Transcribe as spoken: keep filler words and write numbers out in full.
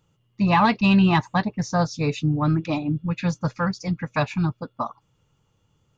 The Allegheny Athletic Association won the game, which was the first in professional football.